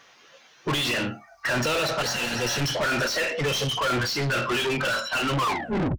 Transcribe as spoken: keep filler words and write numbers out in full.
Origen: cantó de les parcel·les dos-cents quaranta-set i dos-cents quaranta-sis del polígon cadastral número u.